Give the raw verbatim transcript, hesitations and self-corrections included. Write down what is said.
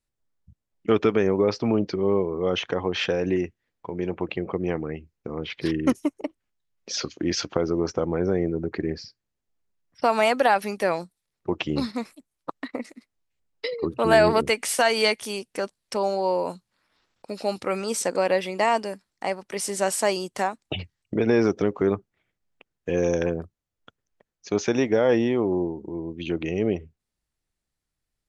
Eu também, eu gosto muito. Eu, eu acho que a Rochelle combina um pouquinho com a minha mãe. Então acho que isso, isso faz eu gostar mais ainda do Chris. Sua mãe é brava, então. Pouquinho, Ô, Léo, eu vou pouquinho. ter que sair aqui, que eu tô com compromisso agora agendado. Aí eu vou precisar sair, tá? Beleza, tranquilo. É, se você ligar aí o, o videogame,